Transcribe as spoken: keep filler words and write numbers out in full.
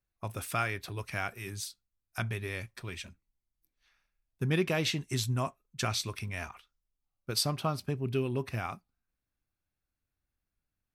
of the failure to look out is a mid-air collision. The mitigation is not just looking out, but sometimes people do a lookout